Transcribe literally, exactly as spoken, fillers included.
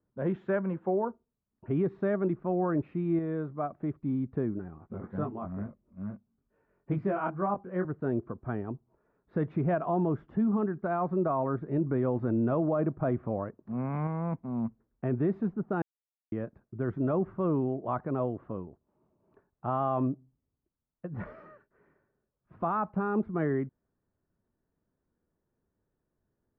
Now, he's seventy-four? He is seventy-four, and she is about fifty-two now, I think, okay. something like All right. that. All right. He said, I dropped everything for Pam. Said she had almost two hundred thousand dollars in bills and no way to pay for it. Mm-hmm. And this is the thing, yet there's no fool like an old fool. Um, five times married.